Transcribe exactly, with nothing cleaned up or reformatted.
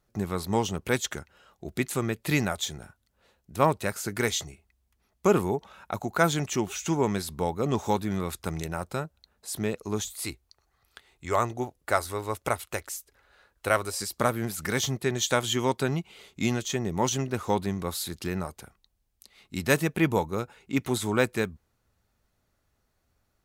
невъзможна пречка, опитваме три начина. Два от тях са грешни. Първо, ако кажем, че общуваме с Бога, но ходим в тъмнината, сме лъжци. Йоан го казва в прав текст. Трябва да се справим с грешните неща в живота ни, иначе не можем да ходим в светлината. Идете при Бога и позволете